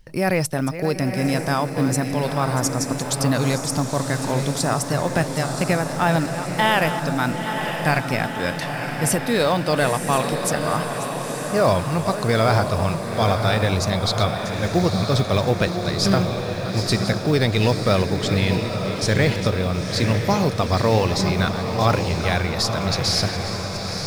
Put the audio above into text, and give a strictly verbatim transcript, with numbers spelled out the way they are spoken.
järjestelmä kuitenkin ja tämä oppimisen polut varhaiskasvatuksesta sinne yliopiston korkeakoulutuksen asti ja opettajat tekevät aivan äärettömän tärkeää työtä. Ja se työ on todella palkitsevaa. Joo, no pakko vielä vähän tuohon palata edelliseen, koska me puhutaan tosi paljon opettajista, mm. mutta sitten kuitenkin loppujen lopuksi niin se rehtori on, siinä on valtava rooli siinä arjen järjestämisessä.